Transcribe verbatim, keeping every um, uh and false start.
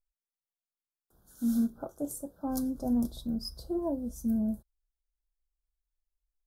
I'm going to pop this up on dimensionals two, I'll use some